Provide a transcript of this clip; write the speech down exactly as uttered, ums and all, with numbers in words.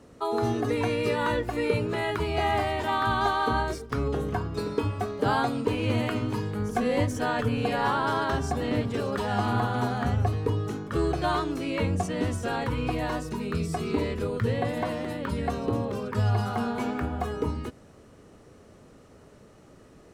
Un día al fin me dieras tú, también cesarías de llorar. Tú también cesarías, mi cielo, de llorar.